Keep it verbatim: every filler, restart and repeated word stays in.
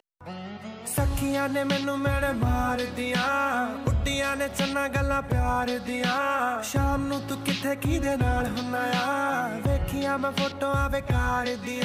सखियां ने मैनू मेरे मार दिया, बुड्डियां ने चन्ना गल्लां प्यार दिया। शाम नू तू किथे किदे नाल हुन्ना आ, वेखियां मैं फोटोआं बेकार दिया।